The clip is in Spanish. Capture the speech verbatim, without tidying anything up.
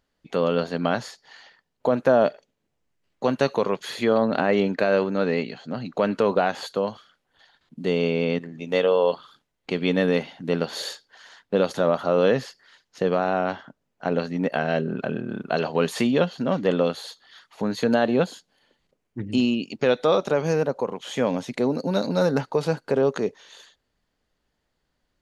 y todos los demás, ¿cuánta, cuánta corrupción hay en cada uno de ellos, ¿no? Y cuánto gasto del dinero que viene de, de los, de los trabajadores se va a los, dine- al- al- a los bolsillos, ¿no? De los funcionarios, Ujú. y, pero todo a través de la corrupción. Así que una, una una de las cosas creo que